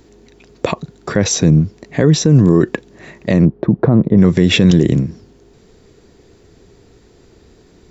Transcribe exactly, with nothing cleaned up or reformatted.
Park Crescent, Harrison Road and Tukang Innovation Lane.